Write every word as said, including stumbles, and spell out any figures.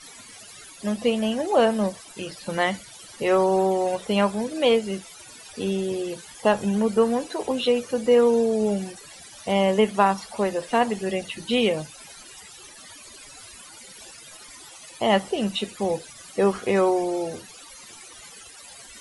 Não tem nenhum ano isso, né? Eu tenho alguns meses e tá, mudou muito o jeito de eu é, levar as coisas, sabe? Durante o dia. É assim, tipo, eu, eu